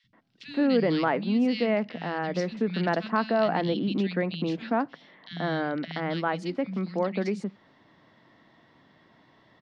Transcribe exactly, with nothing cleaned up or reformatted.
food and live music. Uh, there's food from Maritacco and the Eat Me, Drink Me truck, um, and live music from four thirty to